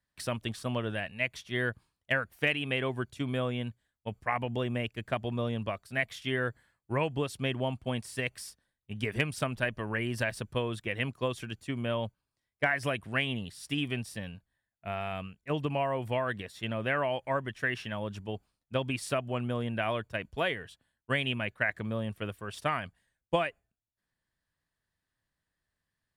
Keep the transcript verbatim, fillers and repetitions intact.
something similar to that next year. Eric Fetty made over two million dollars. Will probably make a couple million bucks next year. Robles made one point six. You give him some type of raise, I suppose. Get him closer to two mil. Guys like Rainey, Stevenson, um, Ildemaro Vargas, you know, they're all arbitration eligible. They'll be sub one million dollars type players. Rainey might crack a million for the first time. But